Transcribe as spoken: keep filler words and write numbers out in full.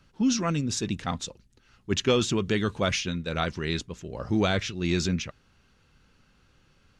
who's running the city council? Which goes to a bigger question that I've raised before. Who actually is in charge?